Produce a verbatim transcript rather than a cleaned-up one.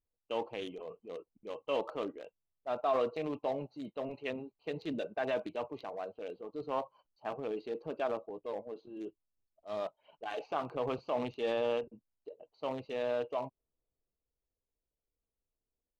都可以有有有都有客人。那到了进入冬季，冬天天气冷，大家比较不想玩水的时候，这时候才会有一些特价的活动，或是呃来上课会送一些送一些装